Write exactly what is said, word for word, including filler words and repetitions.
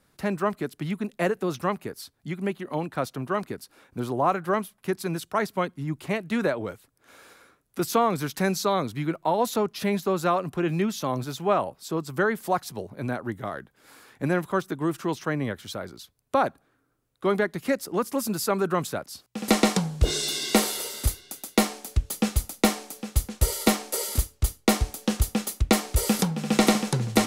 ten drum kits, but you can edit those drum kits. You can make your own custom drum kits. And there's a lot of drum kits in this price point that you can't do that with. The songs, there's ten songs, but you can also change those out and put in new songs as well. So it's very flexible in that regard. And then, of course, the Groove Tools training exercises. But going back to kits, let's listen to some of the drum sets.